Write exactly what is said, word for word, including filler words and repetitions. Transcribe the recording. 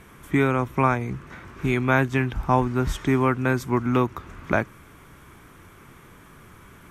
fear of flying. He imagined how the stewardess would look like